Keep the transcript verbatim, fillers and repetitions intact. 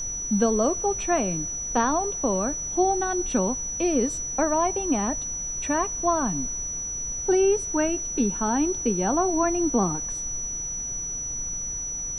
The local train bound for Honancho is arriving at track one. Please wait behind the yellow warning blocks.